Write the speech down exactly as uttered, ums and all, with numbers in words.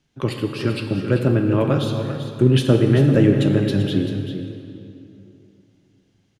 Construccions completament noves d'un establiment d'allotjament senzill.